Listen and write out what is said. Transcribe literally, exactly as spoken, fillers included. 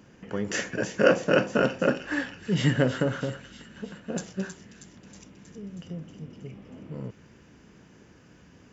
point ya okay okay okay